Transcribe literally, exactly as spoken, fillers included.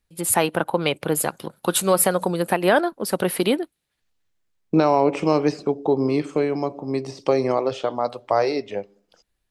de sair pra comer, por exemplo? Continua sendo comida italiana, o seu preferido? Não, a última vez que eu comi foi uma comida espanhola chamada paella.